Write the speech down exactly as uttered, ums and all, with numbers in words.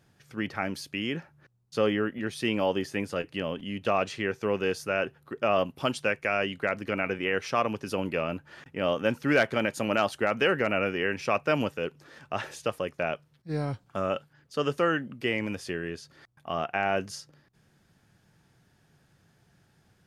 three times speed. So you're you're seeing all these things like, you know, you dodge here, throw this, that, um, punch that guy, you grab the gun out of the air, shot him with his own gun, you know, then threw that gun at someone else, grabbed their gun out of the air and shot them with it, uh, stuff like that. Yeah. Uh, so the third game in the series uh, adds